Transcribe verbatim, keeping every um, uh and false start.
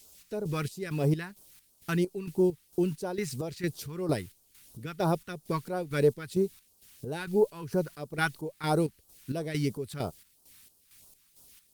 सत्तर वर्षीय महिला अनि उनको उन्चालिस वर्षे छोरोलाई गत हप्ता पक्राउ गरेपछि लागु औषध अपराधको आरोप लगाइएको छ।